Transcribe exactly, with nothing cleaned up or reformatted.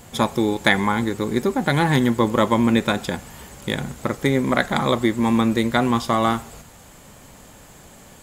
satu tema gitu, itu kadang-kadang hanya beberapa menit aja ya. Berarti mereka lebih mementingkan masalah